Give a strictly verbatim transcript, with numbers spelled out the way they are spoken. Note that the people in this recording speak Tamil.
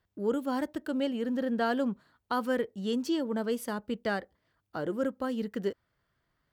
ஒரு வாரத்துக்கு மேல் இருந்திருந்தாலும் அவர் எஞ்சிய உணவை சாப்பிட்டார். அருவருப்பா இருக்குது.